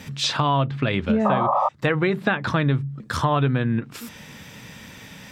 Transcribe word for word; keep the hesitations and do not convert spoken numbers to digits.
charred flavour. Yeah. So there is that kind of cardamom